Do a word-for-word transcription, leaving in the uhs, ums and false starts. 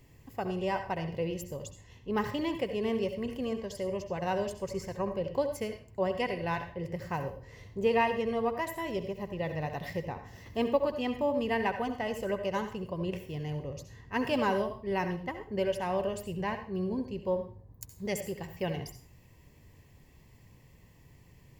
Familia para imprevistos. Imaginen que tienen diez mil quinientos euros guardados por si se rompe el coche o hay que arreglar el tejado. Llega alguien nuevo a casa y empieza a tirar de la tarjeta. En poco tiempo miran la cuenta y solo quedan cinco mil cien euros. Han quemado la mitad de los ahorros sin dar ningún tipo de explicaciones.